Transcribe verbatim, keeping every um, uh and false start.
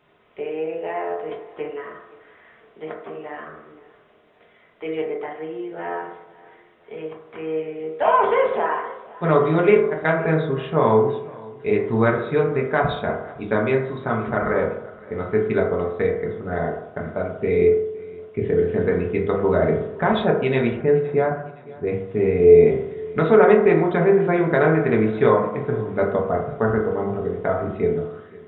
Ortega, desde la, desde la, de Violeta Rivas, este, todas esas. Bueno, Violeta canta en sus shows eh, tu versión de Calla y también Susan Ferrer, que no sé si la conocés, que es una cantante que se presenta en distintos lugares. Calla tiene vigencia de este... No solamente, muchas veces hay un canal de televisión, esto es un dato aparte, después retomamos lo que me estabas diciendo.